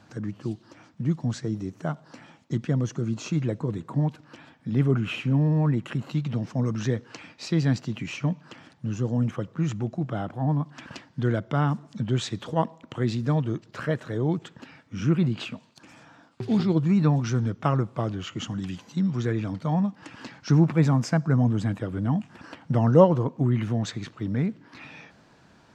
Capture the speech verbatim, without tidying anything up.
pas du tout, du Conseil d'État, et Pierre Moscovici de la Cour des comptes, l'évolution, les critiques dont font l'objet ces institutions. Nous aurons une fois de plus beaucoup à apprendre de la part de ces trois présidents de très très haute juridiction. Aujourd'hui, donc, je ne parle pas de ce que sont les victimes, vous allez l'entendre. Je vous présente simplement nos intervenants dans l'ordre où ils vont s'exprimer.